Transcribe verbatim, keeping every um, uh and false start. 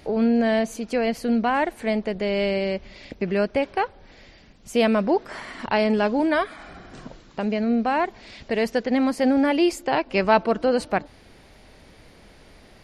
Un sitio es un bar frente de biblioteca, se llama Book, hay en Laguna, también un bar, pero esto tenemos en una lista que va por todas partes.